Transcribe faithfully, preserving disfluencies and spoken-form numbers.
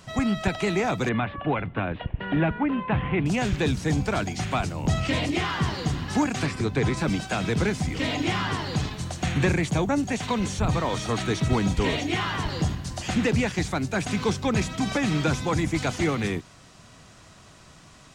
Cuenta que le abre más puertas. La cuenta genial del Central Hispano. ¡Genial! Puertas de hoteles a mitad de precio. ¡Genial! De restaurantes con sabrosos descuentos. ¡Genial! De viajes fantásticos con estupendas bonificaciones.